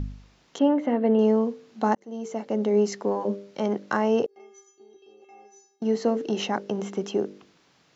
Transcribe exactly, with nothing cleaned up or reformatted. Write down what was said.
Kings Avenue, Bartley Secondary School, and I S E A S Yusof Ishak Institute.